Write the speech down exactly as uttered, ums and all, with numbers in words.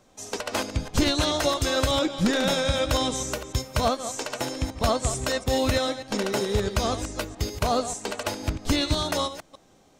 Kilova melake bas, bas, bas ne buraki bas, bas, kilova